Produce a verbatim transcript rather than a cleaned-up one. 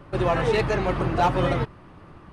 சேகர் மற்றும் ஜாஃபருடன்